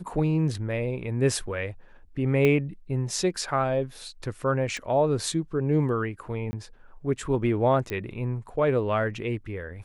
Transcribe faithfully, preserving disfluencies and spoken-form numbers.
Queens may, in this way, be made in six hives to furnish all the supernumerary queens which will be wanted in quite a large apiary.